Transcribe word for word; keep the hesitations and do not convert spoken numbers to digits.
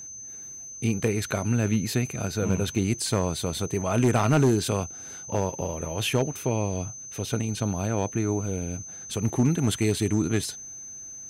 en dags gammel avis, ikke? Altså, mm. hvad der skete, så, så, så det var lidt anderledes, og, og, og det var også sjovt for, for sådan en som mig at opleve. Øh, sådan kunne det måske have set ud, hvis,